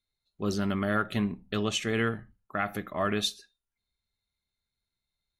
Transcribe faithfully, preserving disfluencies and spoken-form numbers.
was an American illustrator, graphic artist,